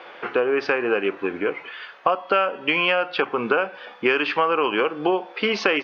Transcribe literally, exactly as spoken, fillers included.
vesaireler yapılabiliyor. Hatta dünya çapında yarışmalar oluyor. Bu pi sayısı